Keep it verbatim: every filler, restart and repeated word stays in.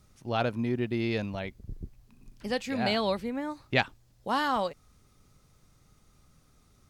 a lot of nudity and like. Is that true, yeah. male or female? Yeah. Wow.